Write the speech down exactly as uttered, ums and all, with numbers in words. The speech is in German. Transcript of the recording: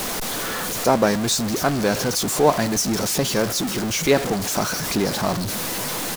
Dabei müssen die Anwärter zuvor eines ihrer Fächer zu ihrem Schwerpunktfach erklärt haben.